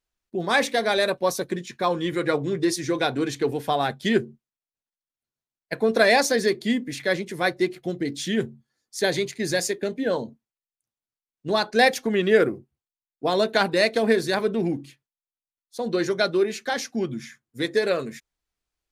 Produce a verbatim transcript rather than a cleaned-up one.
Por mais que a galera possa criticar o nível de alguns desses jogadores que eu vou falar aqui, é contra essas equipes que a gente vai ter que competir se a gente quiser ser campeão. No Atlético Mineiro, o Allan Kardec é o reserva do Hulk. São dois jogadores cascudos, veteranos.